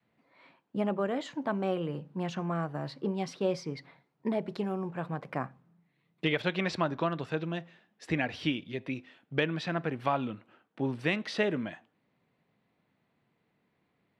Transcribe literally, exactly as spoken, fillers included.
Για να μπορέσουν τα μέλη μιας ομάδας ή μιας σχέσης να επικοινωνούν πραγματικά. Και γι' αυτό και είναι σημαντικό να το θέτουμε στην αρχή, γιατί μπαίνουμε σε ένα περιβάλλον που δεν ξέρουμε